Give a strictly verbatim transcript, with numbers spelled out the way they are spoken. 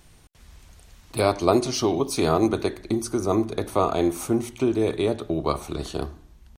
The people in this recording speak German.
Der Atlantische Ozean bedeckt insgesamt etwa ein Fünftel der Erdoberfläche.